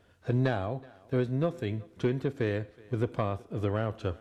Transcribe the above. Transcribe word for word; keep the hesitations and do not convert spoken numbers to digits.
and now there is nothing to interfere with the path of the router.